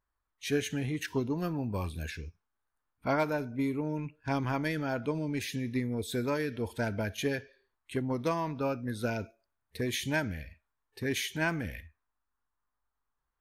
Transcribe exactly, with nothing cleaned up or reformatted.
چشم هیچ کدوممون باز نشد. فقط از بیرون هم همه مردم رو میشنیدیم و صدای دختر بچه که مدام داد میزد تشنمه، تشنمه.